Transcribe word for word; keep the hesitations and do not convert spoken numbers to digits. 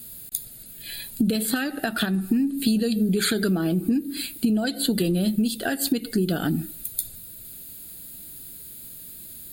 Deshalb erkannten viele jüdische Gemeinden die Neuzugänge nicht als Mitglieder an.